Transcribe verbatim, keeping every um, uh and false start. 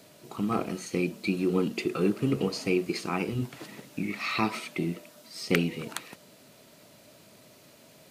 come out and say, do you want to open or save this item? You have to save it.